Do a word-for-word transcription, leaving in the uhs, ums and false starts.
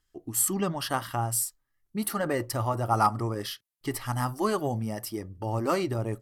و اصول مشخص میتونه به اتحاد قلمروش که تنوع قومیتی بالایی داره